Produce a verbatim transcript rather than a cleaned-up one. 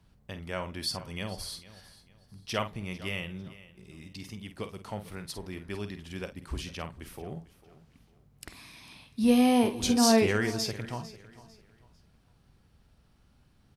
and go and do something else. Jumping again, do you think you've got the confidence or the ability to do that because you jumped before? Yeah, was do you know... Was it scarier the second time?